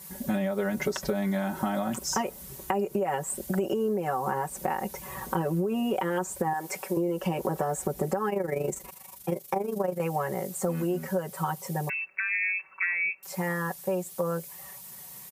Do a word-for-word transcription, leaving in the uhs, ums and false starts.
Any other interesting uh, highlights? I, I, yes, the email aspect. Uh, we asked them to communicate with us with the diaries in any way they wanted. So mm-hmm. we could talk to them on chat, Facebook,